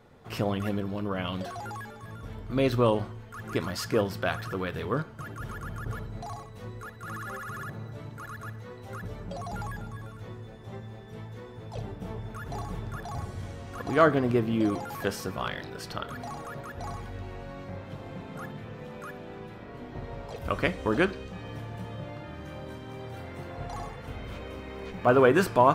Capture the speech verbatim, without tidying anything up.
killing him in one round. May as well get my skills back to the way they were. But we are going to give you Fists of Iron this time. Okay, we're good. By the way, this boss